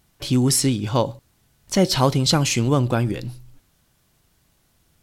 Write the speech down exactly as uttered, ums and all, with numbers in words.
提乌斯以后，在朝廷上询问官员，